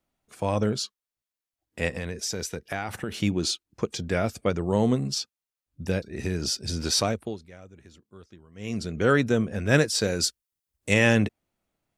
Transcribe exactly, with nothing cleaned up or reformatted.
fathers. And, and it says that after he was put to death by the Romans, that his, his disciples gathered his earthly remains and buried them. And then it says, and